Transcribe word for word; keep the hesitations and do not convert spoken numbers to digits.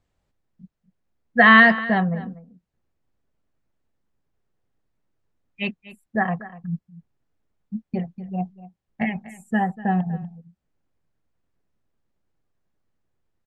Exactamente. Exacto. Exactamente.